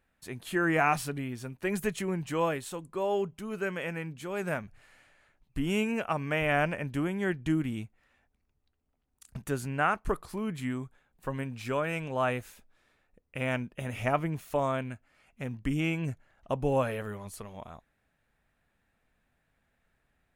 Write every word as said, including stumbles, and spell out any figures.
and curiosities and things that you enjoy. So go do them and enjoy them. Being a man and doing your duty does not preclude you from enjoying life and and having fun and being a boy every once in a while.